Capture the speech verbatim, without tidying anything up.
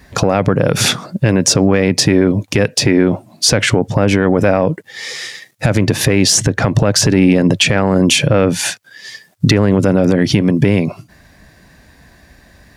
collaborative, and it's a way to get to sexual pleasure without having to face the complexity and the challenge of dealing with another human being.